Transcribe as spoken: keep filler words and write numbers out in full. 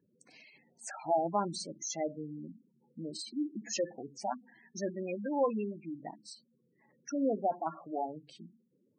Schowam się przed nim, myśli i przykuca, żeby nie było jej widać. Czuję zapach łąki.